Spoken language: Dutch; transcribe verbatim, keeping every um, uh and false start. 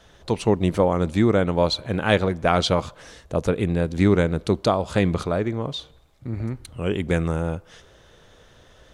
topsoortniveau aan het wielrennen was en eigenlijk daar zag dat er in het wielrennen totaal geen begeleiding was. Mm-hmm. Ik ben uh,